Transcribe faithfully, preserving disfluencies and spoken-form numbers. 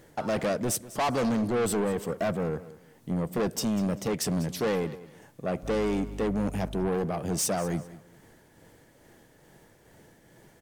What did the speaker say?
like a, this problem then goes away forever, you know, for the team that takes him in a trade. Like they, they won't have to worry about his salary